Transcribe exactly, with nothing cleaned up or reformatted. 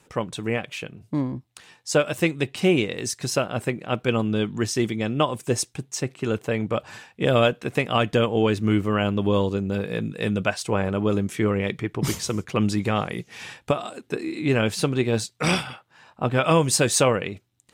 prompt a reaction. Mm. So I think the key is, because I, I think I've been on the receiving end, not of this particular thing, but you know, I, I think I don't always move around the world in the in, in the best way, and I will infuriate people because I'm a clumsy guy. But you know, if somebody goes, I'll go, oh, I'm so sorry.